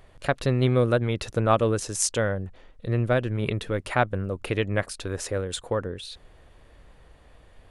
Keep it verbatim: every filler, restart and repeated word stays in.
Captain Nemo led me to the Nautilus's stern and invited me into a cabin located next to the sailors' quarters.